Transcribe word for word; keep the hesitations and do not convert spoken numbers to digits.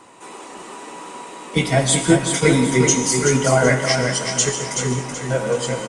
It has strictly these three directions, typically converging.